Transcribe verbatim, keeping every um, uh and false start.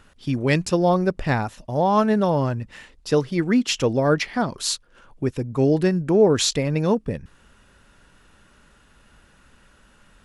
He went along the path on and on till he reached a large house with a golden door standing open.